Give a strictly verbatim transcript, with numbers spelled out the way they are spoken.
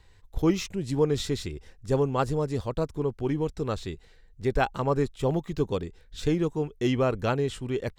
ক্ষয়িষ্ণু জীবনের শেষে যেমন মাঝে মাঝে হঠাৎ কোনো পরিবর্তন আসে, যেটা আমাদের চমকিত করে, সেইরকম এইবার গানে সুরে একটা